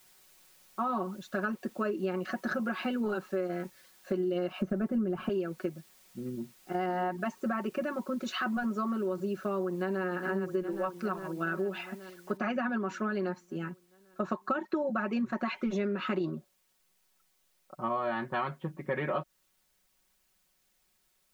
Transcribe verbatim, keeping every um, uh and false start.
آه، اشتغلت كوي يعني خدت خبرة حلوة في في الحسابات الملاحية وكده. إمم. آآ بس بعد كده ما كنتش حابة نظام الوظيفة وإن أنا أنزل وأطلع وأروح، كنت عايزة أعمل مشروع لنفسي يعني، ففكّرت وبعدين فتحت gym حريمي. آه، يعني أنتِ عملتِ shift career أصلًا.